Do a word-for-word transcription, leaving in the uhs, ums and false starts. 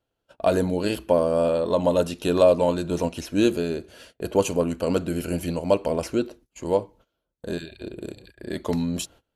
aller mourir par euh, la maladie qu'elle a dans les deux ans qui suivent et, et toi tu vas lui permettre de vivre une vie normale par la suite, tu vois. Et, et- et comme